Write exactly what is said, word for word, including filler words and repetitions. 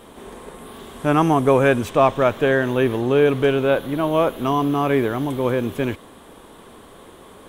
And I'm gonna go ahead and stop right there and leave a little bit of that. You know what? No, I'm not either. I'm gonna go ahead and finish.